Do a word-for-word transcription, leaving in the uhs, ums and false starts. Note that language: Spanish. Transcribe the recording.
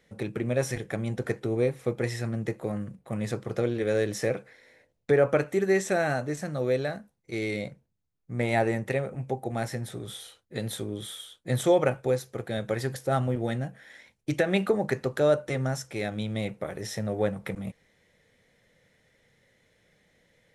que el primer acercamiento que tuve fue precisamente con, con La insoportable levedad del ser, pero a partir de esa, de esa novela eh, me adentré un poco más en sus, en sus, en su obra, pues, porque me pareció que estaba muy buena y también como que tocaba temas que a mí me parecen, o bueno, que me